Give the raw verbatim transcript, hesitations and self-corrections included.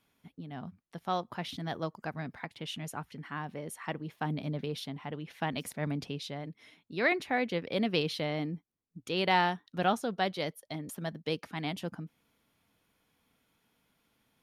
you know, the follow-up question that local government practitioners often have is, how do we fund innovation? How do we fund experimentation? You're in charge of innovation, data, but also budgets and some of the big financial components.